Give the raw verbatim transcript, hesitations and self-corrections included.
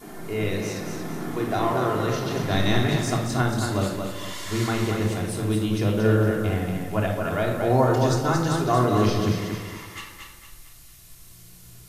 is with our relationship dynamic, sometimes like, like we might get defensive with each other and whatever, right? Or just not just with our relationship.